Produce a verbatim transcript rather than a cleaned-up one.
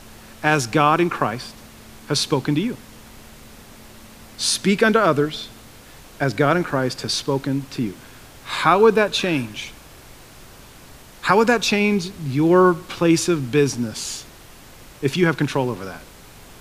as God in Christ has spoken to you. Speak unto others as God in Christ has spoken to you. How would that change? How would that change your place of business if you have control over that?